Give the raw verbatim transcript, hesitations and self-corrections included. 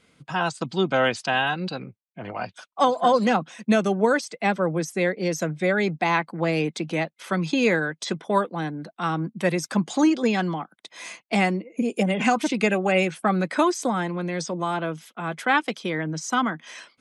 past the blueberry stand and anyway. Oh, oh, no. No, the worst ever was there is a very back way to get from here to Portland um, that is completely unmarked. And, and it helps you get away from the coastline when there's a lot of uh, traffic here in the summer.